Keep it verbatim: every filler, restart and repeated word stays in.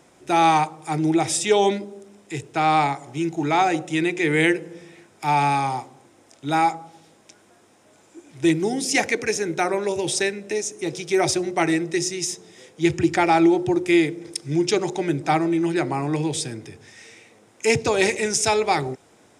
Esta anulación está vinculada y tiene que ver a las denuncias que presentaron los docentes, y aquí quiero hacer un paréntesis y explicar algo porque muchos nos comentaron y nos llamaron los docentes. Esto es en salvaguardia.